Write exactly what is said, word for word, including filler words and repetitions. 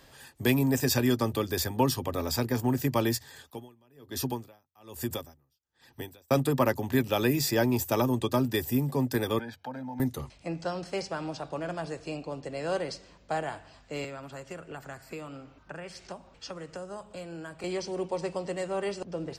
ven innecesario tanto el desembolso para las arcas municipales como el mareo que supondrá a los ciudadanos. Mientras tanto, y para cumplir la ley, se han instalado un total de cien contenedores por el momento. Entonces vamos a poner más de cien contenedores para, eh, vamos a decir, la fracción resto, sobre todo en aquellos grupos de contenedores donde